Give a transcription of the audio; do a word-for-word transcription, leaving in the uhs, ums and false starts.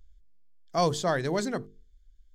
Oh, sorry, there wasn't a